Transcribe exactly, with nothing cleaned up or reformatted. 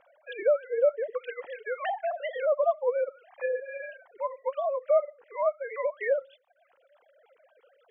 tecnología para poder eh, bueno, pues adoptar nuevas tecnologías.